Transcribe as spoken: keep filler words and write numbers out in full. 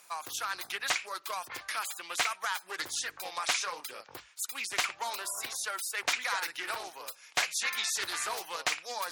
I'm trying to get this work off the customers. I rap with a chip on my shoulder. Squeezing Corona, C-shirts say we gotta get over. That jiggy shit is over. The war